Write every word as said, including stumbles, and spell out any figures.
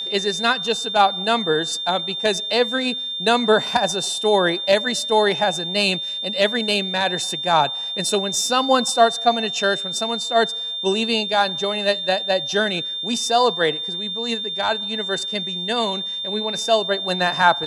is it's not just about numbers, uh, because every number has a story, every story has a name, and every name matters to God. And so when someone starts coming to church, when someone starts believing in God and joining that, that, that journey, we celebrate it because we believe that the God of the universe can be known, and we want to celebrate when that happens.